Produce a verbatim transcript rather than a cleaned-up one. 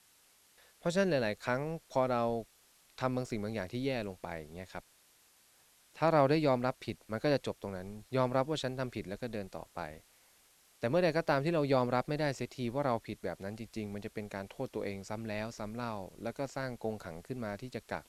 เพราะฉะนั้นหลายๆครั้งพอเราทำบางสิ่งบางอย่างที่แย่ลงไปอย่างเงี้ยครับถ้าเราได้ยอมรับผิดมันก็จะจบตรงนั้นยอมรับว่าฉันทำผิดแล้วก็เดินต่อไปแต่เมื่อใดก็ตามที่เรายอมรับไม่ได้เสียทีว่าเราผิดแบบนั้นจริงๆมันจะเป็นการโทษตัวเองซ้ำแล้วซ้ำเล่าแล้วก็สร้างกรงขังขึ้นมาที่จะกัก